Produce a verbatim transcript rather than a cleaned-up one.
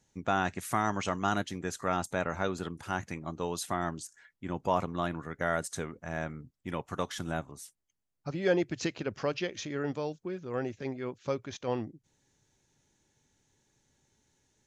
back, if farmers are managing this grass better, how is it impacting on those farms, you know, bottom line with regards to, um, you know, production levels? Have you any particular projects that you're involved with or anything you're focused on?